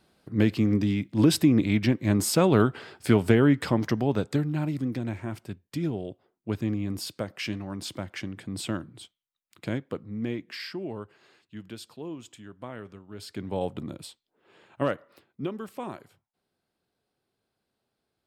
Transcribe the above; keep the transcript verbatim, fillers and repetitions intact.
making the listing agent and seller feel very comfortable that they're not even going to have to deal with any inspection or inspection concerns. Okay, but make sure you've disclosed to your buyer the risk involved in this. All right, number five.